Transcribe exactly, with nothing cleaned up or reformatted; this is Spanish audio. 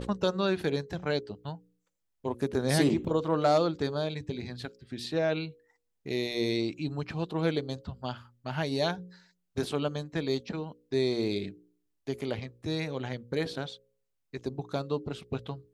afrontando diferentes retos, ¿no? Porque tenés aquí Sí, por otro lado el tema de la inteligencia artificial eh, y muchos otros elementos más, más allá de solamente el hecho de, de que la gente o las empresas estén buscando presupuestos